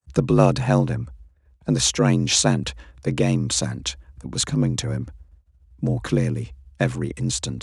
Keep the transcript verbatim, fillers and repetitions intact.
The blood held him, and the strange scent, the game scent, that was coming to him, more clearly every instant.